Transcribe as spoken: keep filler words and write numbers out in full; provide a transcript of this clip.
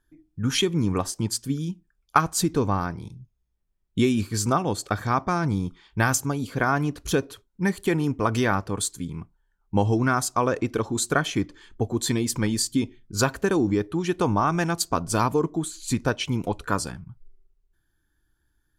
duševní vlastnictví a citování. Jejich znalost a chápání nás mají chránit před nechtěným plagiátorstvím. Mohou nás ale i trochu strašit, pokud si nejsme jisti, za kterou větu, že to máme nacpat závorku s citačním odkazem.